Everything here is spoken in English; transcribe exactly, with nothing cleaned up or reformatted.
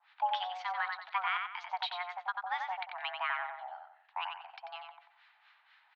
Thinking so much of that as the chance of a blizzard coming down, Frank continued.